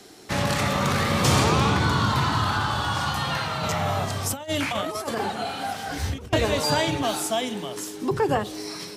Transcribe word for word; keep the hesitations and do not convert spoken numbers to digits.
Sayılmaz. Sayılmaz, sayılmaz. Bu kadar.